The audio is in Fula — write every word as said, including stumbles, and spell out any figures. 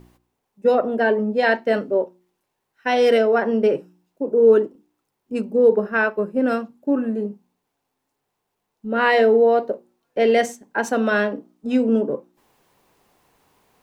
joɗngal ngi'aten ɗo hayre wande kuɗoli ɗiggobo hako hina kulli mayo woto e les asaman ƴiwnuɗo.